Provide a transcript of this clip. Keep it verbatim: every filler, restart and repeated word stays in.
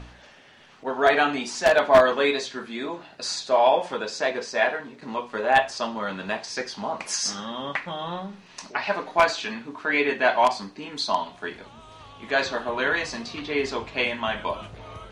We're right on the set of our latest review, a stall for the Sega Saturn. You can look for that somewhere in the next six months. Uh-huh. I have a question. Who created that awesome theme song for you? You guys are hilarious, and T J is okay in my book.